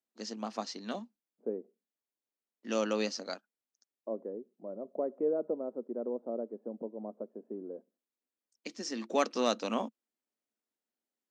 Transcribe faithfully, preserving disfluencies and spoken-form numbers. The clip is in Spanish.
que es el más fácil, ¿no? Sí. Lo, lo voy a sacar. Ok, bueno, ¿qué dato me vas a tirar vos ahora que sea un poco más accesible? Este es el cuarto dato, ¿no?